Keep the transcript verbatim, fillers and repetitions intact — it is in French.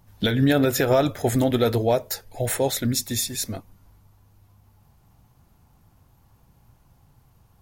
La lumière latérale provenant de la droite renforce le mysticisme.